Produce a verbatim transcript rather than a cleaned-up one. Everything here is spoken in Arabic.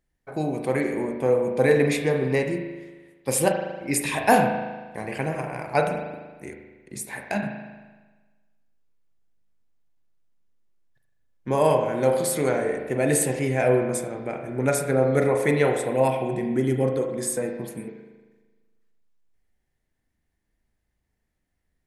وطريق والط- والطريقه اللي مشي بيها من النادي. بس لا يستحقها، يعني خلينا عدل، يستحقها. ما اه لو خسروا يعني تبقى لسه فيها قوي، مثلا بقى المنافسه تبقى من رافينيا وصلاح وديمبلي برضه لسه هيكون فيها.